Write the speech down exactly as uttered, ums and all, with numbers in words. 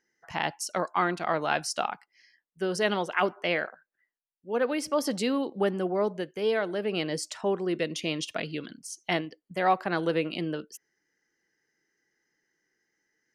pets or aren't our livestock, those animals out there, what are we supposed to do when the world that they are living in has totally been changed by humans and they're all kind of living in the